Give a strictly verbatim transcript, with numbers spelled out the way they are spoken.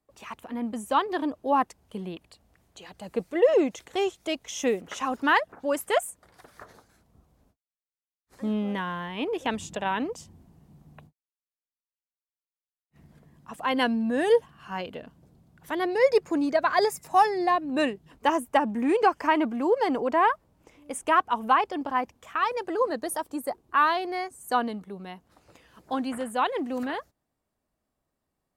die hat an einen besonderen Ort gelebt. Die hat da geblüht, richtig schön. Schaut mal, wo ist es? Nein, nicht am Strand. Auf einer Müllheide. Auf einer Mülldeponie, da war alles voller Müll. Da, da blühen doch keine Blumen, oder? Es gab auch weit und breit keine Blume, bis auf diese eine Sonnenblume. Und diese Sonnenblume,